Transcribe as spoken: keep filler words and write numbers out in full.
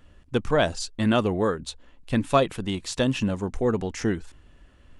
The press, in other words, can fight for the extension of reportable truth.